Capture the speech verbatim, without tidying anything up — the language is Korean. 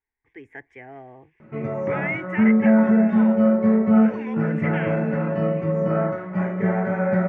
또 있었죠. 아이 잘했다. 너무 크지나.